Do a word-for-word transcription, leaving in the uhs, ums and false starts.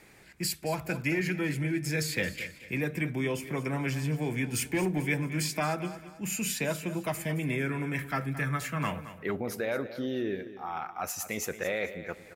exporta desde dois mil e dezessete. Ele atribui aos programas desenvolvidos pelo governo do estado o sucesso do café mineiro no mercado internacional. Eu considero que a assistência técnica,